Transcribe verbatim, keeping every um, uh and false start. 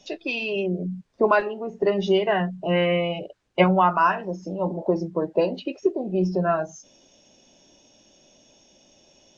acha que, que uma língua estrangeira é, é um a mais, assim, alguma coisa importante? O que, que você tem visto nas,